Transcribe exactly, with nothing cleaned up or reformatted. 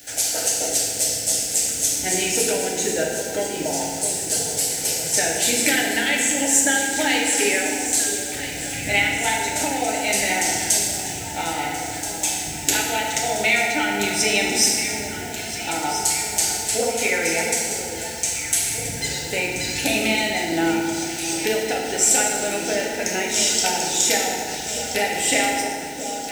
And these will go into the boogie ball. So she's got a nice little snug place here. And Apalachicola in the uh, Apalachicola Maritime Museum's uh, work area. They came in and uh, built up this site a little bit, put a nice uh, shelf, bed of shelves